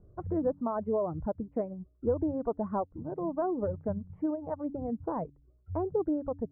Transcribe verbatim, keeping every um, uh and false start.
After this module on puppy training, you'll be able to help little Rover from chewing everything in sight, and you'll be able to